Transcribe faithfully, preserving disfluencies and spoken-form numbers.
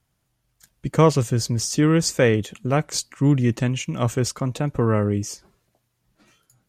Because of his mysterious fate, Lux drew the attention of his contemporaries.